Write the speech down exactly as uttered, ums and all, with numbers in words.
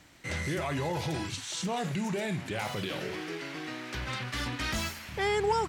Here are your hosts, Snarf Dude and Daffodil. And welcome